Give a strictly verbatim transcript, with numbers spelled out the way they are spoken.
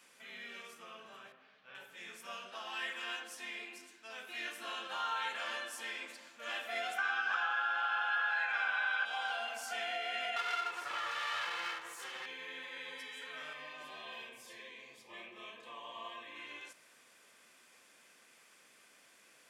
Feels the light, that feels the light and sings, that feels the light and sings, that feels the light and sings, sings and sings when the dawn is.